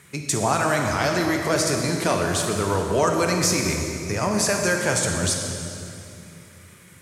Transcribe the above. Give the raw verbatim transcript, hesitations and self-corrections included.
To honoring highly requested new colors for their award-winning seating, they always have their customers